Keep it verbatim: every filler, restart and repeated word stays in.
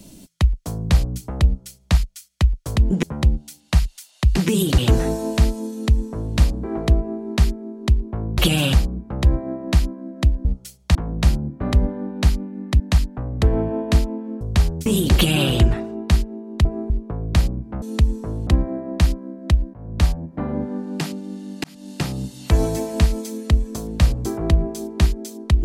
Game. Game. The game.